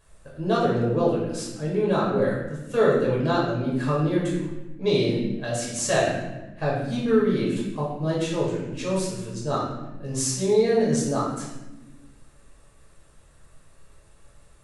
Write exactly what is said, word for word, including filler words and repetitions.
Another in the wilderness, I knew not where, the third they would not let me come near to. Me, as he said, have ye bereaved of my children, Joseph is not, and Simeon is not.